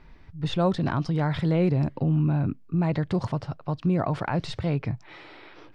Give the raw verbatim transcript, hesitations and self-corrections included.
besloten een aantal jaar geleden om uh, mij daar toch wat, wat meer over uit te spreken.